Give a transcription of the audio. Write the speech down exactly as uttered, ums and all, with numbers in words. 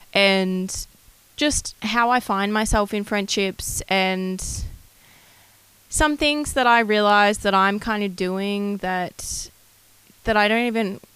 and just how I find myself in friendships, and some things that I realize that I'm kind of doing that that I don't even